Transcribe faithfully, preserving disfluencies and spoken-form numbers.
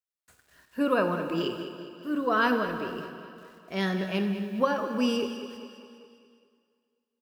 Who do I want to be? Who do I want to be? And and what we